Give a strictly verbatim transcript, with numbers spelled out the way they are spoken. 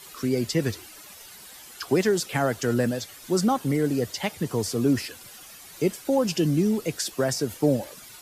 creativity. Twitter's character limit was not merely a technical solution. It forged a new expressive form,